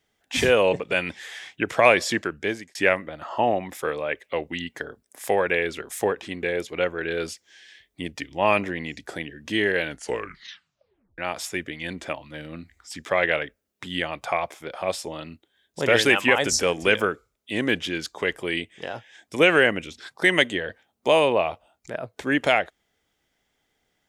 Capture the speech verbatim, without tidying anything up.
chill, but then you're probably super busy because you haven't been home for like a week or four days or fourteen days, whatever it is. You need to do laundry, you need to clean your gear, and it's like you're not sleeping until noon because you probably got to be on top of it hustling, when especially if you have to deliver too. images quickly. Yeah. Deliver images, clean my gear, blah, blah, blah. Yeah. Three pack.